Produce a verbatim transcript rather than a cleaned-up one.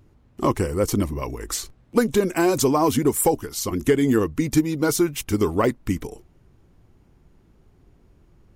Okay, that's enough about Wix. LinkedIn Ads allows you to focus on getting your B two B message to the right people.